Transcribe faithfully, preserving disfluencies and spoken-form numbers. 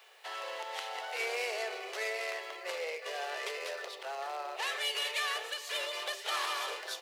Every nigga is a star. Every nigga's a superstar.